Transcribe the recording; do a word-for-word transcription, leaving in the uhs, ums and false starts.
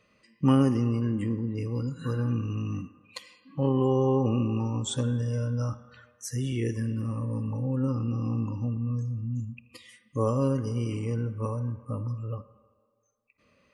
معدن الجود والكرم اللهم صل على سيدنا ومولانا محمد وآله الفاتحة.